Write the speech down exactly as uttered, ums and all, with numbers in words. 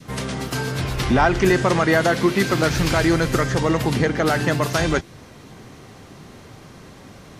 लाल किले पर मर्यादा टूटी, प्रदर्शनकारियों ने सुरक्षा बलों को घेर कर लाठियां बरसाई।